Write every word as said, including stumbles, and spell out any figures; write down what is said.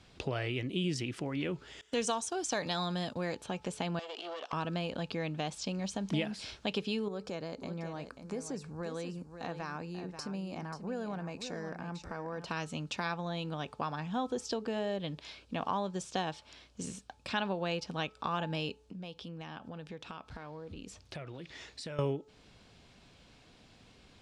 play and easy for you. There's also a certain element where it's like the same way that you would automate like you're investing or something. Yes. Like if you look at it and you're like, and this, you're is like really this is really a value, a value to me, and I really want to make sure I'm sure prioritizing traveling like while my health is still good, and you know all of this stuff. This is kind of a way to like automate making that one of your top priorities. Totally. So